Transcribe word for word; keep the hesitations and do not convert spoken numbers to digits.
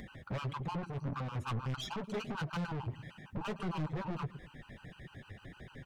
το επόμενο θα μπορούσα και έχει να κάνει με το γεγονός